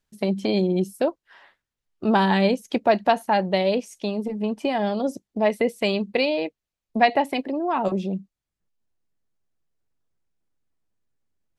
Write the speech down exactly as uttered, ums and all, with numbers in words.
sente isso, mas que pode passar dez, quinze, vinte anos, vai ser sempre, vai estar sempre no auge.